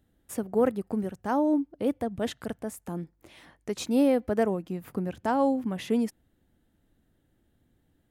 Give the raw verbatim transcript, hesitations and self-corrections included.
В городе Кумертау, это Башкортостан. Точнее, по дороге в Кумертау в машине